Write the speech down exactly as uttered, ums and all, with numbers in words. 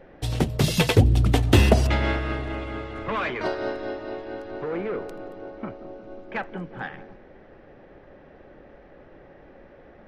Who are you? Who are you? Captain Pang.